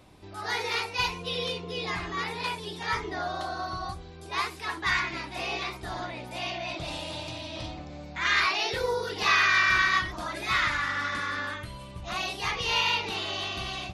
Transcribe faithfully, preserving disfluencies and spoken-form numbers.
Con las de Tintín las van replicando las campanas de las torres de Belén. ¡Aleluya! Con la ella viene